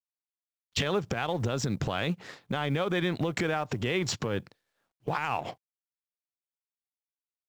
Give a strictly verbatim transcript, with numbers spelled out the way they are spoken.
Khalif Battle doesn't play. Now, I know they didn't look good out the gates, but wow.